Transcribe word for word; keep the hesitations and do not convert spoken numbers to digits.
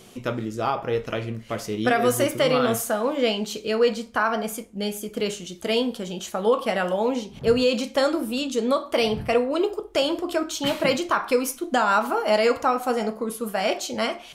rentabilizar, para ir atrás de parceria. Para vocês terem mais. noção, gente, eu editava nesse, nesse trecho de trem que a gente falou, que era longe, eu ia editando o vídeo no trem, porque era o único tempo que eu tinha para editar, porque eu estudava, era eu que tava fazendo o curso V E T, né?